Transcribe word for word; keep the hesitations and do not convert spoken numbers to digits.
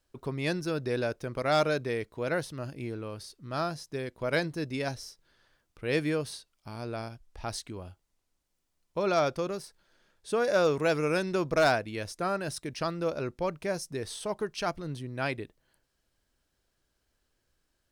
comienzo de la temporada de Cuaresma y los más de cuarenta días previos a la Pascua. Hola a todos, soy el Reverendo Brad y están escuchando el podcast de Soccer Chaplains United.